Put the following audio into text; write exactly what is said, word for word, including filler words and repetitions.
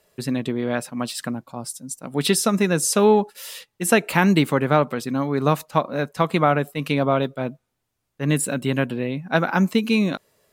in A W S, how much it's going to cost and stuff, which is something that's so, it's like candy for developers. You know, we love to- uh, talking about it, thinking about it, but then it's at the end of the day. I'm, I'm thinking